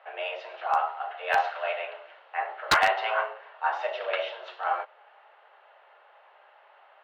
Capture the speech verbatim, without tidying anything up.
amazing job of de-escalating and preventing uh, situations from